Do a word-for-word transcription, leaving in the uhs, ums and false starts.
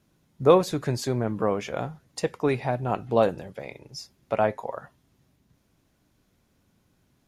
Those who consume ambrosia typically had not blood in their veins, but ichor.